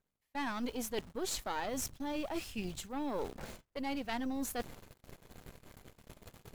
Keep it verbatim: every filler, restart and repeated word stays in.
found is that bushfires play a huge role. The native animals that